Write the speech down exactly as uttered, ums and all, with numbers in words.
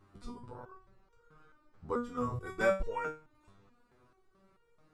to the bar. But you know, at that point,